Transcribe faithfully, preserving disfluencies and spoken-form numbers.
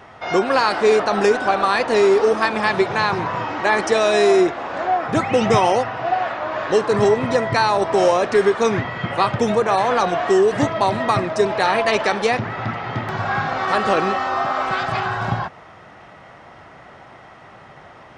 Đúng là khi tâm lý thoải mái thì U hai mươi hai Việt Nam đang chơi rất bùng nổ. Một tình huống dâng cao của Triệu Việt Hưng và cùng với đó là một cú vút bóng bằng chân trái đầy cảm giác. Thanh Thịnh